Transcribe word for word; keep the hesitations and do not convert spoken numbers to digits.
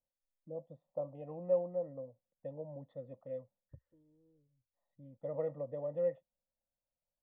No, pues también una, una no. Tengo muchas, yo creo. Mm. Sí, pero por ejemplo, de One Direction.